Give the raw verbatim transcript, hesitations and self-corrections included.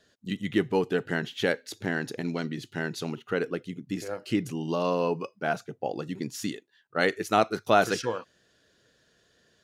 you, you give both their parents, Chet's parents and Wemby's parents, so much credit. Like you, these yeah. kids love basketball. Like you can see it, right? It's not the classic. For sure.